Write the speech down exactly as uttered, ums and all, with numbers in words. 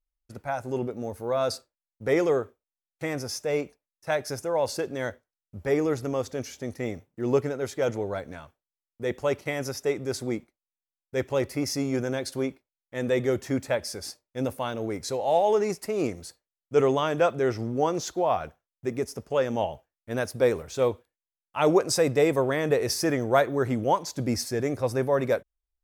the path a little bit more for us. Baylor, Kansas State, Texas, they're all sitting there. Baylor's the most interesting team. You're looking at their schedule right now. They play Kansas State this week. They play T C U the next week, and they go to Texas in the final week. So all of these teams that are lined up, there's one squad that gets to play them all, and that's Baylor. So I wouldn't say Dave Aranda is sitting right where he wants to be sitting because they've already got